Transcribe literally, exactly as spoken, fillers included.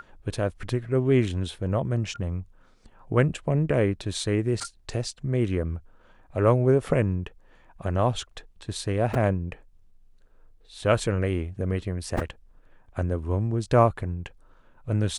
but have particular reasons for not mentioning, went one day to see this test medium, along with a friend, and asked to see a hand. "Certainly," the medium said, and the room was darkened, and the